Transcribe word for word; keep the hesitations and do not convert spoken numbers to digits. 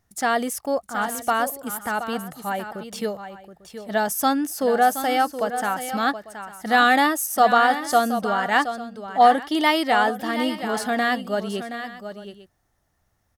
चालिसको आसपास स्थापित भएको थियो र सन् सोह्र सय पचासमा राणा सभा चन्दद्वारा अर्कीलाई राजधानी घोषणा गरिएको थियो।